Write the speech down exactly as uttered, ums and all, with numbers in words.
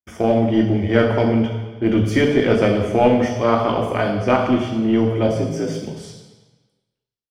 Formgebung herkommend, reduzierte er seine Formensprache auf einen sachlichen Neoklassizismus.